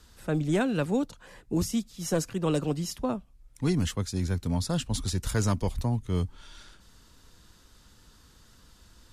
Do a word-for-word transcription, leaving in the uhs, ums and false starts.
familiale, la vôtre, mais aussi qui s'inscrit dans la grande histoire. Oui, mais je crois que c'est exactement ça. Je pense que c'est très important que